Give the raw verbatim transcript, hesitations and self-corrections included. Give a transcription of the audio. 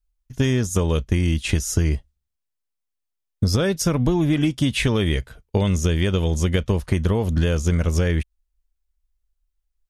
ты золотые часы. Зайцер был великий человек. Он заведовал заготовкой дров для замерзающих.